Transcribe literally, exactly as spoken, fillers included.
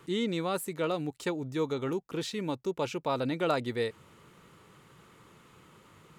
ಈ ನಿವಾಸಿಗಳ ಮುಖ್ಯ ಉದ್ಯೋಗಗಳು ಕೃಷಿ ಮತ್ತು ಪಶುಪಾಲನೆಗಳಾಗಿವೆ.